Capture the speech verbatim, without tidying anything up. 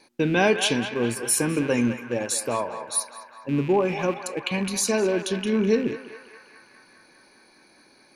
The merchant was assembling their stalls, and the boy helped a candy seller to do his.